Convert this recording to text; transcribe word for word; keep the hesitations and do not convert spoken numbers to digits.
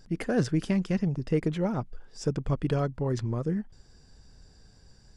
Because we can't get him to take a drop, said the puppy dog boy's mother.